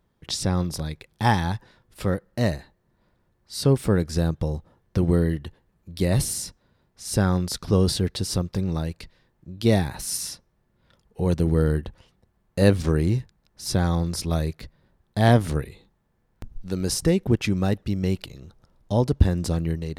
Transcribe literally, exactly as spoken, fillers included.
which sounds like a for e. So, for example, the word guess sounds closer to something like gas, or the word every sounds like every. The mistake which you might be making all depends on your native